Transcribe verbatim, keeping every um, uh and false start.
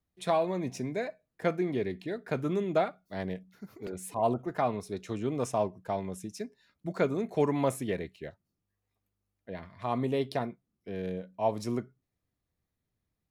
Çalman için de kadın gerekiyor. Kadının da yani e, sağlıklı kalması ve çocuğun da sağlıklı kalması için bu kadının korunması gerekiyor. Yani hamileyken e, avcılık